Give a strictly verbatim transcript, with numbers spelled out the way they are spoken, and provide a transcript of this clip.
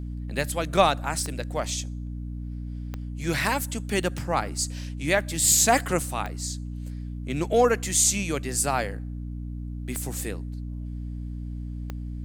And that's why God asked him that question. You have to pay the price. You have to sacrifice in order to see your desire be fulfilled.